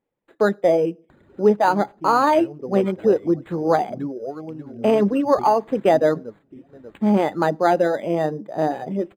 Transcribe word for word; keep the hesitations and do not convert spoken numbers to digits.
birthday without her. I went into it with dread. And we were all together, and my brother and uh, his